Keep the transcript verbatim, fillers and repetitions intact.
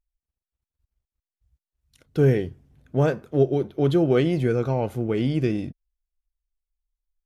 对，我我我我就唯一觉得高尔夫唯一的